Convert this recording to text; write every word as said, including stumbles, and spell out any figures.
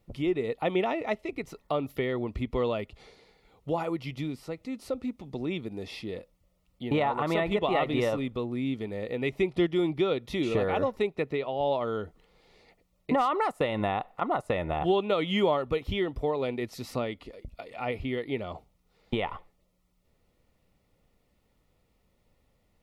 get it. I mean, I, I think it's unfair when people are like, why would you do this? It's like, dude, some people believe in this shit. You know? Yeah, like I mean, some I people get the obviously idea. believe in it, and they think they're doing good, too. Sure. Like, I don't think that they all are... No, I'm not saying that. I'm not saying that. Well, no, you aren't. But here in Portland, it's just like, I, I hear, you know. Yeah.